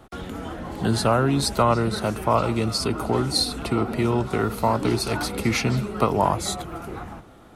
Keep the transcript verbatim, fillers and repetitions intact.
Nazari's daughters had fought against the courts to appeal their father's execution, but lost.